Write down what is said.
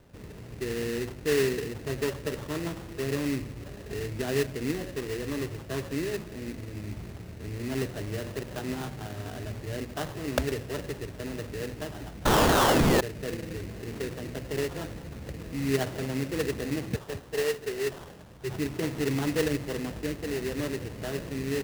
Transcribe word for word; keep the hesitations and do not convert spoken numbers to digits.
que este, estas dos personas fueron eh, ya detenidas por el gobierno de los Estados Unidos en, en, en una localidad cercana a, a la ciudad del Paso, en un aeropuerto cercano a la ciudad del Paso, cerca del distrito de Santa Teresa, y hasta el momento lo que tenemos que hacer tres es decir, confirmando la información que el gobierno de los Estados Unidos